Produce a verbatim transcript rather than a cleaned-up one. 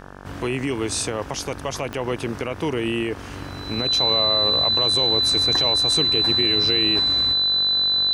Появилась, пошла, пошла теплая температура и начала образовываться сначала сосульки, а теперь уже и